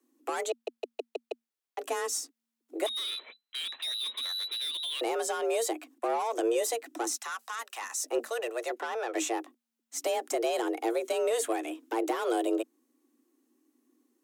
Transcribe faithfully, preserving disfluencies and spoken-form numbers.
R G Podcasts, Amazon Music, or all the music plus top podcasts included with your Prime membership. Stay up to date on everything newsworthy by downloading the